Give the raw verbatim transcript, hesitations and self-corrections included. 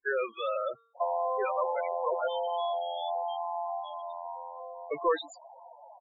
of, uh, you know, of course, it's